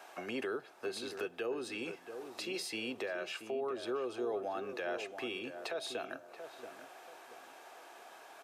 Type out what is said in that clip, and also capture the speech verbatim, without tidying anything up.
Meter. This is the Dozy T C four zero zero one P Test Center.